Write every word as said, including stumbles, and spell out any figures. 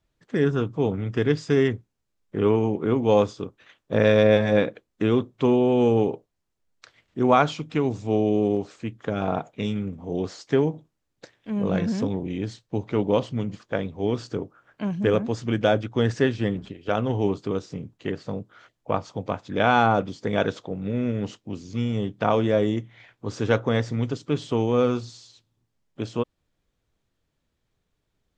Certeza, pô, me interessei. Eu, eu gosto. É, eu tô. Eu acho que eu vou ficar em hostel lá em Uhum, São Luís, porque eu gosto muito de ficar em hostel pela uhum, possibilidade de conhecer gente, já no hostel, assim, porque são quartos compartilhados, tem áreas comuns, cozinha e tal, e aí você já conhece muitas pessoas, pessoas